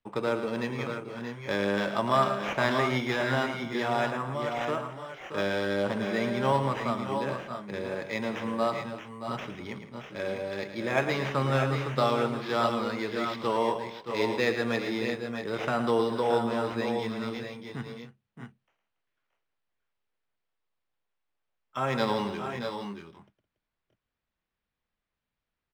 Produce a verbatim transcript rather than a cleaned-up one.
O kadar da önemi yok. Ee, ama seninle ilgilenen bir ailen varsa e, hani zengin olmasan bile e, en azından nasıl diyeyim e, ileride insanlara nasıl davranacağını ya da işte o elde edemediği ya da sen doğduğunda olmayan zenginliği aynen onu diyordum. Aynen onu diyordum.